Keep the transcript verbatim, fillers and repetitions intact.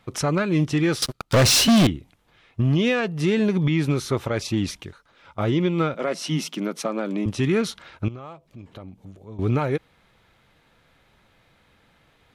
национальный интерес России, не отдельных бизнесов российских, а именно российский национальный интерес на, там, на